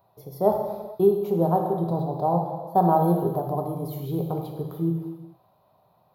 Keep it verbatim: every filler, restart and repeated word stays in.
Professeur et tu verras que de temps en temps, ça m'arrive d'aborder des sujets un petit peu plus